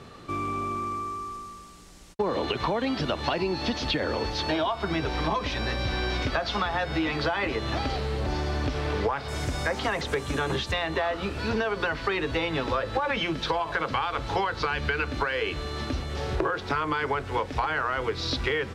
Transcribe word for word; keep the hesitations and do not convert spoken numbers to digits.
World, according to the Fighting Fitzgeralds. They offered me the promotion. That's when I had the anxiety attack. What? I can't expect you to understand, Dad. You, you've never been afraid a day in your life. What are you talking about? Of course I've been afraid. First time I went to a fire, I was scared